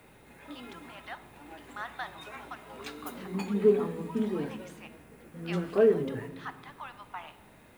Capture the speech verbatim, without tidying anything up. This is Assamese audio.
কিন্তু মেডাম ইমান মানুহৰ সন্মুখত কথা ক'বলৈ ভয় লাগিছে। তেওঁ ঠাট্টা কৰিব পাৰে।